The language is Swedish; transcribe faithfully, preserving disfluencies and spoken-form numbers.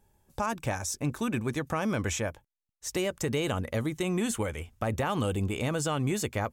Podcasts included with your Prime membership. Stay up to date on everything newsworthy by downloading the Amazon Music app